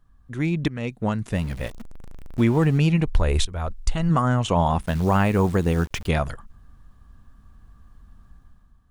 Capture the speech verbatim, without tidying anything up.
Agreed to make one thing of it. We were to meet at a place about ten miles off and ride over there together.